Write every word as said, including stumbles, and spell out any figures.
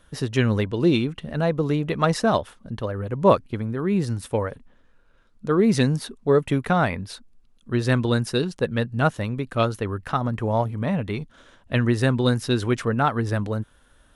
This is generally believed, and I believed it myself until I read a book giving the reasons for it. The reasons were of two kinds: resemblances that meant nothing because they were common to all humanity, and resemblances which were not resemblant.